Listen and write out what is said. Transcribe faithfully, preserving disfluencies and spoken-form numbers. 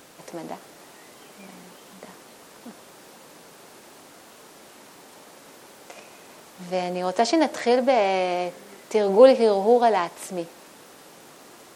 أتمنى. ואני רוצה שנתחיל בתרגול הרהור על העצמי.